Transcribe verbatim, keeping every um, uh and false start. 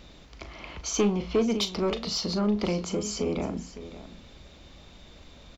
сеня федя четвертый сезон третья серия